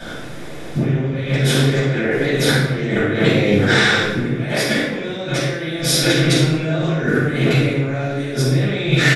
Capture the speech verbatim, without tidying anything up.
We will make their game. Military institution, another game, is Nimi.